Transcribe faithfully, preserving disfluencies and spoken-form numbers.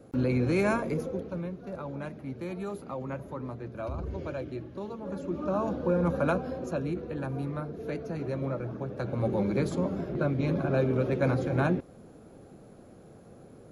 La idea es justamente aunar criterios, aunar formas de trabajo para que todos los resultados puedan ojalá salir en las mismas fechas y demos una respuesta como Congreso también a la Biblioteca Nacional.